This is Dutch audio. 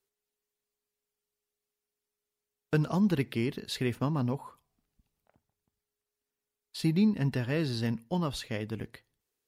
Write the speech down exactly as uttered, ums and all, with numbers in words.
Een andere keer schreef mama nog: Céline en Thérèse zijn onafscheidelijk.